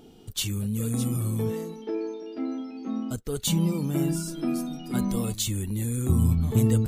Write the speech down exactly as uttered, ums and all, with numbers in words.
You knew. I thought you knew, man. I thought you knew. In the